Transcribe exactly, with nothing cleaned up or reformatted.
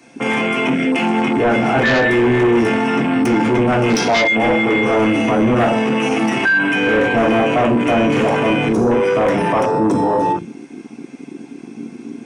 yang ada di lingkungan Pamo, Kelurahan Banyulas, Kecamatan Tanjung Kabupaten Bogor.